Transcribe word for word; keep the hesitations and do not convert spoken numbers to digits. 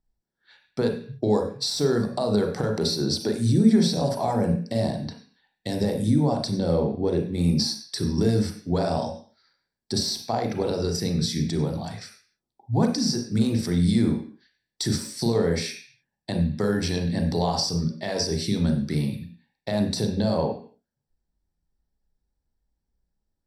but or serve other purposes, but you yourself are an end, and that you ought to know what it means to live well, despite what other things you do in life. What does it mean for you to flourish and burgeon and blossom as a human being, and to know